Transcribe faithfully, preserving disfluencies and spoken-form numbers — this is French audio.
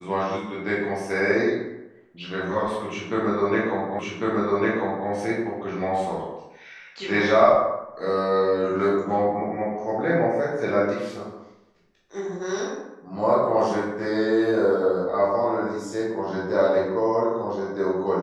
Besoin juste de tes conseils. Je vais voir ce que tu peux me donner comme, tu peux me donner comme conseil pour que je m'en sorte. Dis-moi. Déjà, euh, le, mon, mon- mon problème, en fait, c'est l'addiction. Mhm. Moi, quand j'étais euh, avant le lycée, quand j'étais à l'école, quand j'étais au collège,